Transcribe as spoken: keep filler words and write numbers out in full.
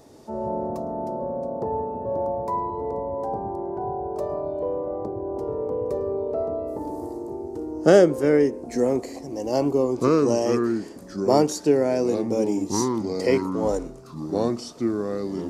I am very drunk, and then I'm going to I'm play Monster Island I'm Buddies. Take one. Monster Island.